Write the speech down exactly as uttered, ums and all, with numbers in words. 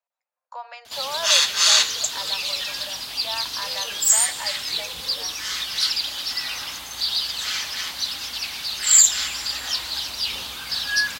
Comenzó a dedicarse a la fotografía al arribar a esta ciudad.